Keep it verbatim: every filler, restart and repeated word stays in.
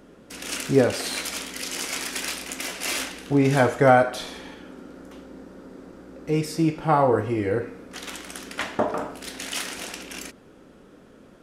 Yes, we have got A C power here.